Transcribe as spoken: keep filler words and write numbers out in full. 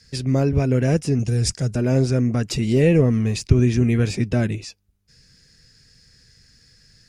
més mal valorats entre els catalans amb batxiller o amb estudis universitaris.